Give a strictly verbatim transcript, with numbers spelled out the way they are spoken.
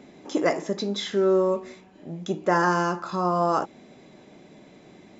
keep like searching through guitar chord